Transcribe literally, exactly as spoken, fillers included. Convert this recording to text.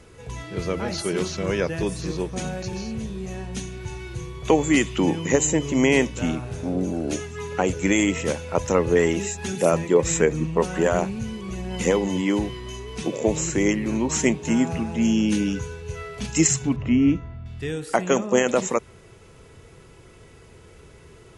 Deus abençoe ao senhor e a todos os ouvintes. Tom Vitor, recentemente o, a igreja, através da Diocese de Propriá, reuniu o conselho no sentido de discutir a campanha da fraternidade.